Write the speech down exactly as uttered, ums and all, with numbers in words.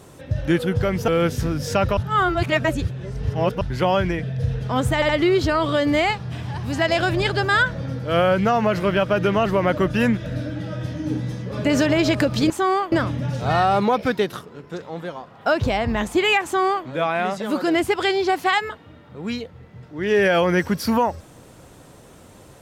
Des trucs comme ça, euh, cinquante. Oh, ok, vas-y. Jean-René. On salue Jean-René. Vous allez revenir demain? Euh, non, moi je reviens pas demain, je vois ma copine. Désolé, j'ai copine. Non. Euh, moi peut-être, on verra. Ok, merci les garçons. De rien. Vous plaisir, connaissez Brénige F M? Oui. Oui, on écoute souvent.